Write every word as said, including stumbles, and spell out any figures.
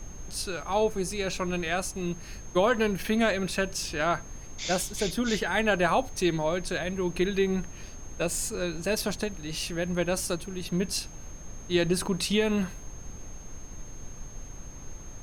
auf. Ich sehe ja schon den ersten goldenen Finger im Chat. Ja, das ist natürlich einer der Hauptthemen heute. Andrew Gilding. Das äh, selbstverständlich werden wir das natürlich mit ihr diskutieren.